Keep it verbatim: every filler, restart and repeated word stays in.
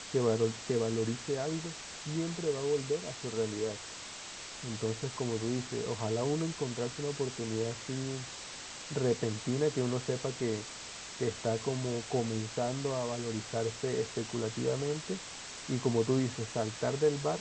que, valor, que valorice algo, siempre va a volver a su realidad. Entonces, como tú dices, ojalá uno encontrarse una oportunidad así repentina, que uno sepa que, que está como comenzando a valorizarse especulativamente, y como tú dices, saltar del bar